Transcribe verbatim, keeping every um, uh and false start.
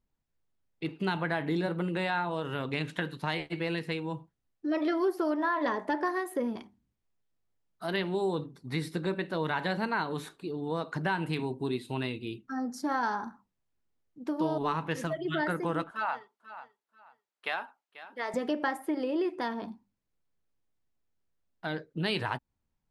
इतना बड़ा डीलर बन गया, और गैंगस्टर तो था ही पहले से ही वो। मतलब वो सोना लाता कहाँ से है? अरे वो जिस जगह पे तो राजा था ना, उसकी वो खदान थी वो पूरी सोने की। अच्छा, तो तो वो वहां पे राजा सब के पास वर्कर से को ले रखा। लेता है? क्या? राजा के पास से ले लेता है? अ, नहीं,